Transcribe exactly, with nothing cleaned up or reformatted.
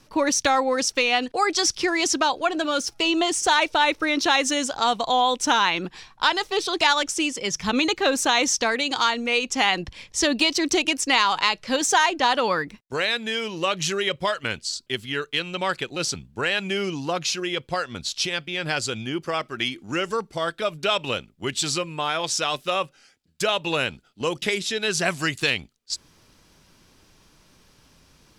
hardcore Star Wars fan, or just curious about one of the most famous sci-fi franchises of all time. Unofficial Galaxies is coming to Kosai starting on May tenth, so get your tickets now at kosai dot org. Brand new luxury apartments. If you're in the market, listen. Brand new luxury apartments. Champion has a new property, River Park of Dublin, which is a mile south of Dublin. Location is everything.